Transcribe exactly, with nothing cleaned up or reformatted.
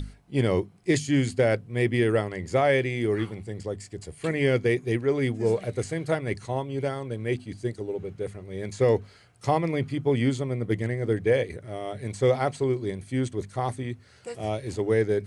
you know, issues that may be around anxiety or even things like schizophrenia. They, they really will, at the same time they calm you down, they make you think a little bit differently. And so commonly people use them in the beginning of their day. Uh, and so absolutely, infused with coffee uh, is a way that